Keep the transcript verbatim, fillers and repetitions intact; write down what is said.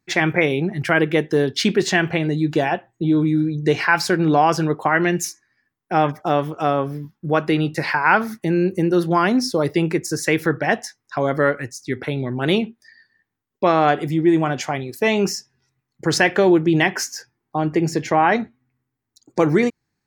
champagne and try to get the cheapest champagne that you get. You, you, they have certain laws and requirements of, of, of what they need to have in, in those wines. So I think it's a safer bet. However, it's, you're paying more money. But if you really want to try new things, Prosecco would be next on things to try. But really,